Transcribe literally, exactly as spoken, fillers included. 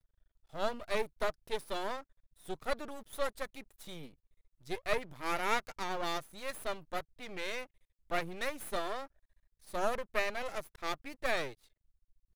हम एहि तथ्यसँ सुखद रूपसँ चकित छी जे एहि भाड़ाक आवासीय सम्पतिमे पहिनहिसँ सौर पैनल स्थापित अछि।